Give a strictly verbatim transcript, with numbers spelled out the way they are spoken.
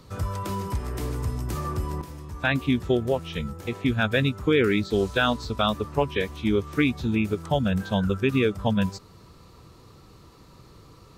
Thank you for watching. If you have any queries or doubts about the project, you are free to leave a comment on the video comments.